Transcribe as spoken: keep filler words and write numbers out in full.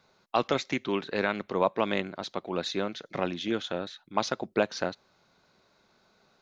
Altres títols eren probablement especulacions religioses massa complexes